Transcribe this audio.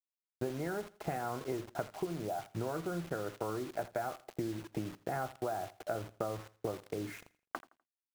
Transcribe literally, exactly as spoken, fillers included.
The nearest town is Papunya, Northern Territory, about to the southwest of both locations.